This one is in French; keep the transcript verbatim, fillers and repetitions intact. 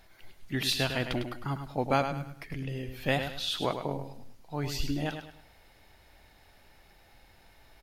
Il serait donc improbable que les vers soient originaires